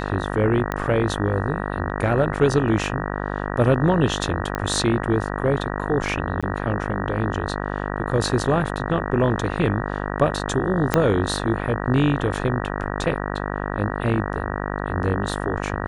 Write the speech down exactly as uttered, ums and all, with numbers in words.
his very praiseworthy and gallant resolution, but admonished him to proceed with greater caution in encountering dangers, because his life did not belong to him, but to all those who had need of him to protect and aid them in their misfortunes.